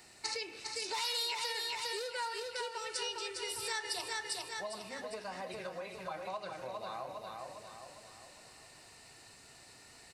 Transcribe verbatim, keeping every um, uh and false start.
Well, I'm here because I had to get away from my father for a while.